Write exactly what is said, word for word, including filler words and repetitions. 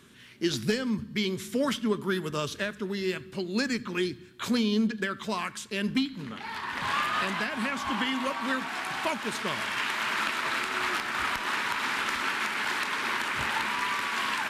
is them being forced to agree with us after we have politically cleaned their clocks and beaten them. And that has to be what we're focused on.